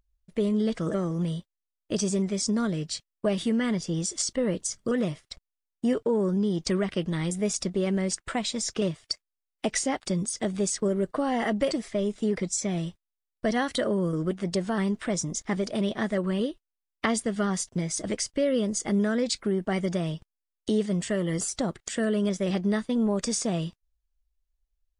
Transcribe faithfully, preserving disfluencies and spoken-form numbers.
being little ol me. It is in this knowledge where humanity's spirits will lift. You all need to recognize this to be a most precious gift. Acceptance of this will require a bit of faith, you could say. But after all, would the divine presence have it any other way? As the vastness of experience and knowledge grew by the day, even trollers stopped trolling as they had nothing more to say.